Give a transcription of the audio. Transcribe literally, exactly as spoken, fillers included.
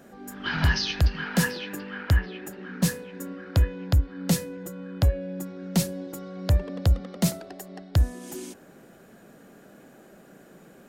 عوض شد عوض شد عوض شد